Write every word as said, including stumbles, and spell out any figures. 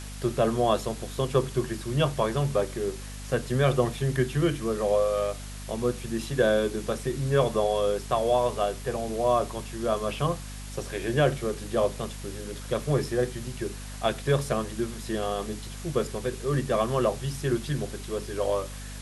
totalement à cent pour cent, tu vois, plutôt que les souvenirs, par exemple, bah, que ça t'immerge dans le film que tu veux, tu vois, genre, euh, en mode, tu décides euh, de passer une heure dans euh, Star Wars à tel endroit, quand tu veux, à machin, ça serait génial, tu vois, te dire, oh, putain, tu peux vivre le truc à fond, et c'est là que tu dis que acteur, c'est un, vidéo, c'est un métier de fou, parce qu'en fait, eux, littéralement, leur vie, c'est le film, en fait, tu vois, c'est genre, euh,